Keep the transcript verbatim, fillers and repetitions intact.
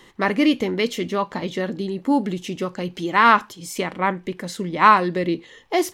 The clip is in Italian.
Margherita invece gioca ai giardini pubblici, gioca ai pirati, si arrampica sugli alberi e